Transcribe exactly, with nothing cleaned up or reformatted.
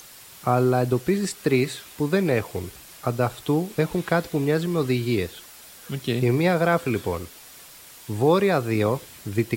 αλλά εντοπίζεις τρεις που δεν έχουν. Ανταυτού έχουν κάτι που μοιάζει με οδηγίες. Okay. Η μία γράφει λοιπόν: Βόρεια δύο, δυτικά